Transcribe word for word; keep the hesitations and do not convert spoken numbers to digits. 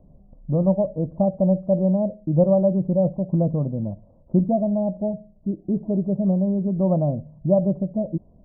दोनों को एक साथ कनेक्ट कर देना है, इधर वाला जो सिरा है उसको खुला छोड़ देना है। फिर क्या करना है आपको कि इस तरीके से मैंने ये जो दो बनाए, ये आप देख सकते हैं